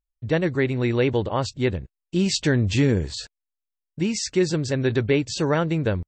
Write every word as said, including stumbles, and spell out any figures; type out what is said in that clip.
denigratingly labeled Ostjuden, Eastern Jews. These schisms and the debate surrounding them,